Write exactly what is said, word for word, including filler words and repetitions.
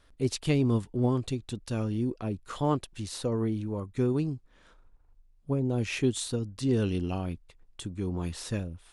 It came of wanting to tell you I can't be sorry you are going, when I should so dearly like to go myself.